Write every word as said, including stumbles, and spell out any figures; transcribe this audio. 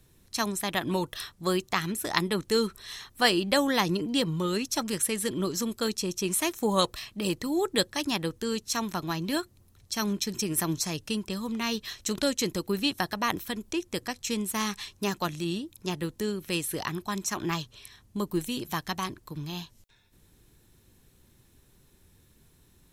trong giai đoạn một với tám dự án đầu tư. Vậy đâu là những điểm mới trong việc xây dựng nội dung cơ chế chính sách phù hợp để thu hút được các nhà đầu tư trong và ngoài nước? Trong chương trình Dòng chảy kinh tế hôm nay, chúng tôi chuyển tới quý vị và các bạn phân tích từ các chuyên gia, nhà quản lý, nhà đầu tư về dự án quan trọng này. Mời quý vị và các bạn cùng nghe.